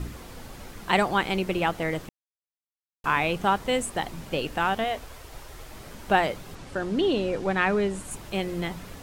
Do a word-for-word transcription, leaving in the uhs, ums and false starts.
I don't want anybody out there to think I thought this, that they thought it. But for me, when I was in